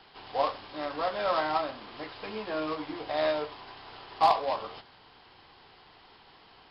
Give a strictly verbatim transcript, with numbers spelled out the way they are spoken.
Well, you know, running around, and next thing you know, you have hot water.